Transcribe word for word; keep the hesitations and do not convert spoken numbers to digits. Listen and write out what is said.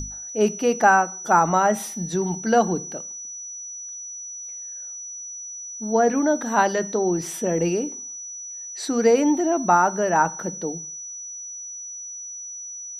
एकेका कामास जुंपलं होतं. वरुण घालतो सडे, सुरेंद्र बाग राखतो.